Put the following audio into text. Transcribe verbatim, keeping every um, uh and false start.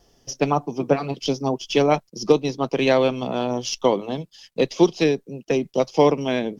z tematów wybranych przez nauczyciela zgodnie z materiałem szkolnym. Twórcy tej platformy